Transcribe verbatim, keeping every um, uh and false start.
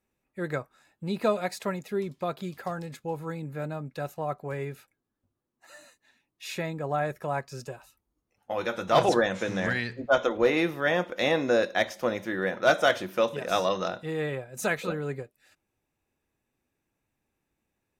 Here we go. Nico, X twenty-three, Bucky, Carnage, Wolverine, Venom, Deathlock, Wave, Shang, Goliath, Galactus, Death. Oh, we got the double That's ramp in there. Great. We got the Wave ramp and the X twenty-three ramp. That's actually filthy. Yes. I love that. Yeah, yeah, yeah. It's actually really good.